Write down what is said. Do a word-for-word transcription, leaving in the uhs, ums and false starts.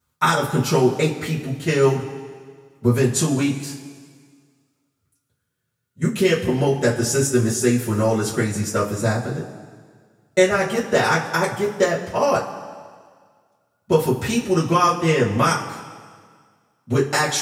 Out of control, eight people killed within two weeks. You can't promote that the system is safe when all this crazy stuff is happening. And I get that. I, I get that part. But for people to go out there and mock with actual